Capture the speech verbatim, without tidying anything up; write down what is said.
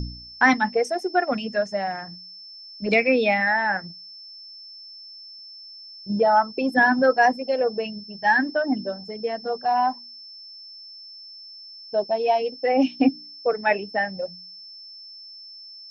Además que eso es súper bonito, o sea, mira que ya, ya van pisando casi que los veintitantos, entonces ya toca, toca ya irse formalizando.